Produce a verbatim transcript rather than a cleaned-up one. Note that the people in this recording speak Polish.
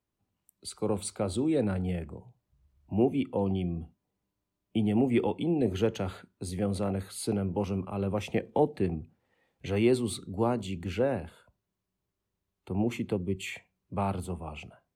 Skoro wskazuje na Niego, mówi o Nim i nie mówi o innych rzeczach związanych z Synem Bożym, ale właśnie o tym, że Jezus gładzi grzech, to musi to być bardzo ważne.